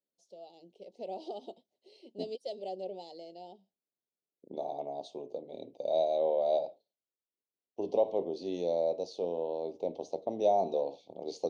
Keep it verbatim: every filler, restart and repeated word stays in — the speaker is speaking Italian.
Sto anche, però non mi sembra normale, no? No, no, assolutamente. Eh, oh, eh. Purtroppo è così, eh, adesso il tempo sta cambiando, resta